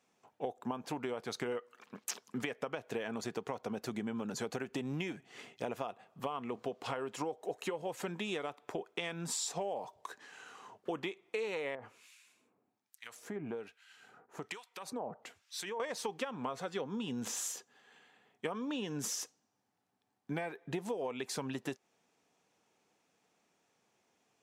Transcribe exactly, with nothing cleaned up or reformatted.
Och man trodde ju att jag skulle veta bättre än att sitta och prata med tuggen i munnen. Så jag tar ut det nu i alla fall. Vanlo på Pirate Rock. Och jag har funderat på en sak. Och det är... Jag fyller fyrtioåtta snart. Så jag är så gammal så att jag minns... Jag minns när det var liksom lite...